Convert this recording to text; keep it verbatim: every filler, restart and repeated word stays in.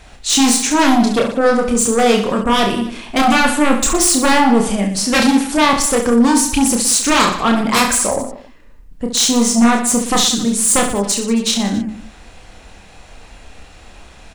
She is trying to get hold of his leg or body, and therefore twists round with him so that he flaps like a loose piece of strap on an axle. But she is not sufficiently supple to reach him.